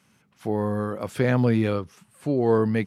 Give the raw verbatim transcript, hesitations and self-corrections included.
For a family of four, make